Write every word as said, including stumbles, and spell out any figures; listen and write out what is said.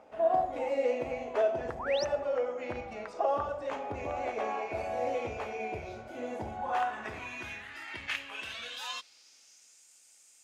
Okay, but this memory keeps haunting me. She gives me what I need.